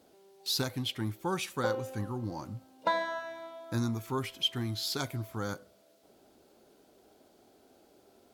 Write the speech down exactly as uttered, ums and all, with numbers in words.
second string first fret with finger one, and then the first string second fret